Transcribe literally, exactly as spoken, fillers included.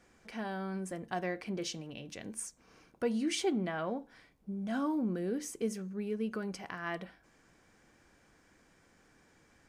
cones and other conditioning agents. But you should know no mousse is really going to add